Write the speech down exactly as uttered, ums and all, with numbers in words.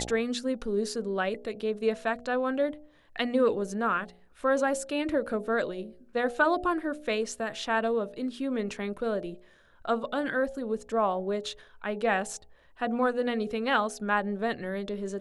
strangely pellucid light that gave the effect, I wondered? I knew it was not, for as I scanned her covertly, there fell upon her face that shadow of inhuman tranquility, of unearthly withdrawal which, I guessed, had more than anything else maddened Ventnor into his